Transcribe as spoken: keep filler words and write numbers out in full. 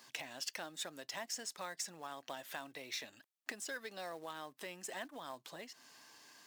Cast comes from the Texas Parks and Wildlife Foundation, conserving our wild things and wild places.